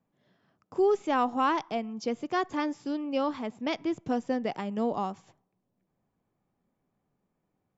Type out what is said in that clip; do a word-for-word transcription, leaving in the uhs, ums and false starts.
Khoo Seow Hwa and Jessica Tan Soon Neo has met this person that I know of